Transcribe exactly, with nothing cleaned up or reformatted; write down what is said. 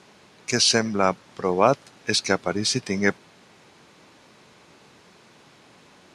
Que sembla provat és que Aparici tingué